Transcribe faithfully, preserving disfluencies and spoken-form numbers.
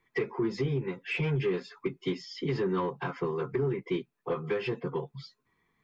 The cuisine changes with the seasonal availability of vegetables.